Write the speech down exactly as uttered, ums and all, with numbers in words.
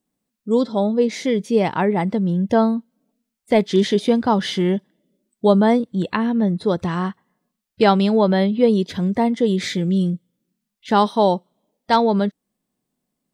如同为世界而燃的明灯，在执事宣告时，我们以阿们作答，表明我们愿意承担这一使命。稍后，当我们